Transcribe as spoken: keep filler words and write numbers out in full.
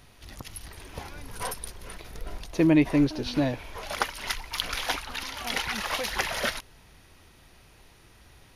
Too many things to sniff.